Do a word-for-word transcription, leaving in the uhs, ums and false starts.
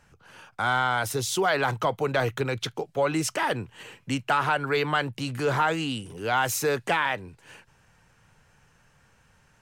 Ah, sesuai lah kau pun dah kena cekuk polis kan. Ditahan reman tiga hari. Rasakan.